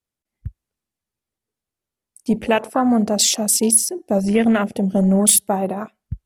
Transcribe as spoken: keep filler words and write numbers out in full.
Die Plattform und das Chassis basieren auf dem Renault Spider.